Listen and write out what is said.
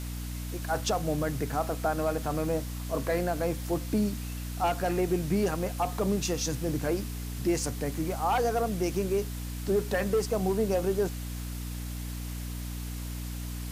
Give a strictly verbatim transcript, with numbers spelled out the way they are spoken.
एक अच्छा मूवमेंट दिखा सकता है आने वाले समय में, और कहीं ना कहीं फोर्टी का लेवल भी हमें अपकमिंग सेशंस में दिखाई दे सकते हैं, क्योंकि आज अगर हम देखेंगे तो जो टेन डेज का मूविंग एवरेज है